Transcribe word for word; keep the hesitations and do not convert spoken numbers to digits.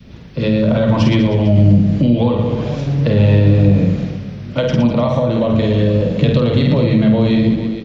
eh, haya conseguido un, un gol. Eh, ha hecho un buen trabajo, al igual que, que todo el equipo, y me voy